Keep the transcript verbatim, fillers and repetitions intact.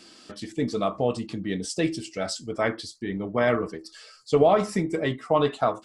things, and our body can be in a state of stress without us being aware of it. So I think that a chronic health